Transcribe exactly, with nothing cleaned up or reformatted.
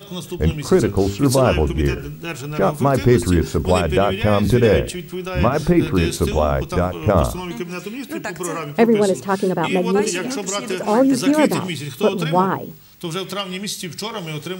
and critical survival gear. Shop my patriot supply dot com today. my patriot supply dot com. Everyone is talking about magnesium. It's all you hear about. But why?